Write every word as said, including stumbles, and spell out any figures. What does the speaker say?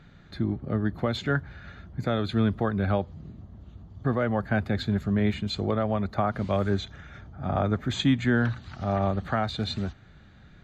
to a requester. We thought it was really important to help provide more context and information. So what I want to talk about is uh, the procedure, uh, the process, and the